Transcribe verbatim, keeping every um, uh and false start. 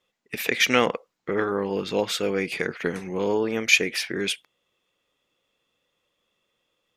A fictional earl is also a character in William Shakespeare's